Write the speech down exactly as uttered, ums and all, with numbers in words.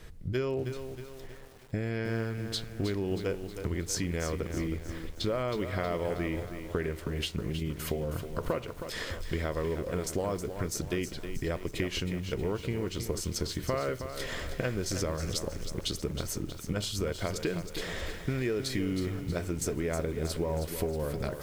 build, and wait a little bit, and we can see now that we uh, we have all the great information that we need for our project. We have our little N S log that prints the date, the application that we're working in, which is lesson sixty-five, and this is our N S log, which is the message, message that I passed in, and then the other two methods that we added as well for that